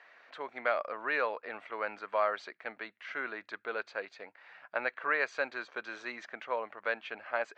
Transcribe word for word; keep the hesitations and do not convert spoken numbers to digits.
talking about a real influenza virus, it can be truly debilitating. And the Korea Centers for Disease Control and Prevention has